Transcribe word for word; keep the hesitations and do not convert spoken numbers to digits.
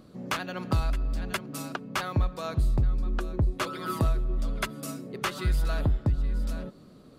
Now that I'm up, now that I'm up, count my bucks. Don't give a fuck, your bitch is slut.